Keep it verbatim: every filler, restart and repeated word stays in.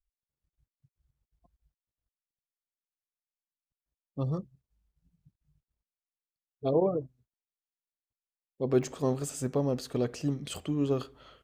Mhm. Ah ouais. Ouais, bah, du coup, en vrai, ça c'est pas mal parce que la clim, surtout, genre.